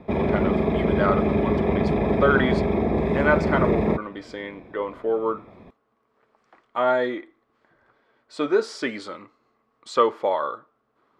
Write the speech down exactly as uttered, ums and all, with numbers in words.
kind of evened out in the one twenties, one thirties, and that's kind of what we're going to be seeing going forward. I, so this season, so far,